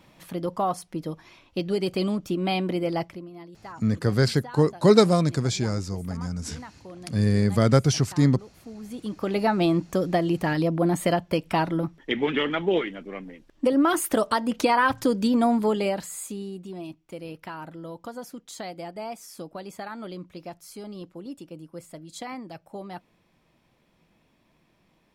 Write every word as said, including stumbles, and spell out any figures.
פרדו קוספיטו, דue detenuti membri della criminalità. נקווה שכל כל דבר נקווה שיעזור בעניין הזה. ועדת השופטים in collegamento dall'Italia. Buonasera a te, Carlo. E buongiorno a voi, naturalmente. Del Mastro ha dichiarato di non volersi dimettere, Carlo. Cosa succede adesso? Quali saranno le implicazioni politiche di questa vicenda? Come